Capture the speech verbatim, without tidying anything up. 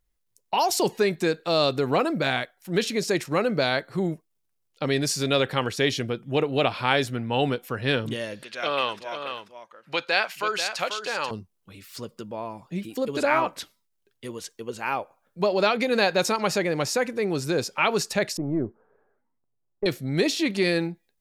also think that uh, the running back, Michigan State's running back, who, I mean, this is another conversation, but what what a Heisman moment for him. Yeah, good job, um, Walker, um, Walker. But that first but that touchdown, first, well, he flipped the ball. He, he flipped it, was it out. out. It was it was out. But without getting that, that's not my second thing. My second thing was this. I was texting you. If Michigan